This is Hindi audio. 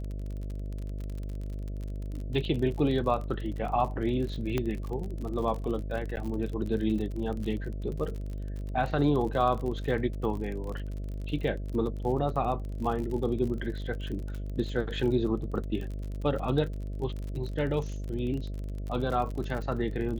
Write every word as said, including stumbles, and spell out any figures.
देखिए, बिल्कुल ये बात तो ठीक है। आप रील्स भी देखो, मतलब आपको लगता है कि हाँ, मुझे थोड़ी देर रील देखनी है, आप देख सकते हो, पर ऐसा नहीं हो कि आप उसके एडिक्ट हो गए हो और ठीक है? मतलब थोड़ा-सा आप माइंड को कभी-कभी डिस्ट्रैक्शन डिस्ट्रैक्शन की ज़रूरत पड़ती है। पर अगर उस इंस्टेड ऑफ रील्स अगर आप कुछ ऐसा देख रहे हो